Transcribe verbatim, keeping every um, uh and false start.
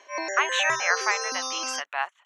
I'm sure they are finer than these, said Beth.